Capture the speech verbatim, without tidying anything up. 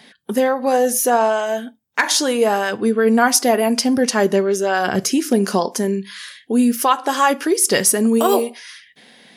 There was, uh, actually, uh, we were in Narstad and Timbertide. There was a, a tiefling cult, and we fought the High Priestess, and we... Oh.